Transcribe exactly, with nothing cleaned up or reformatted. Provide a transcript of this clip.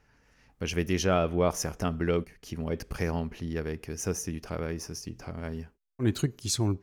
bah, je vais déjà avoir certains blocs qui vont être pré-remplis avec euh, ça c'est du travail, ça c'est du travail. Les trucs qui sont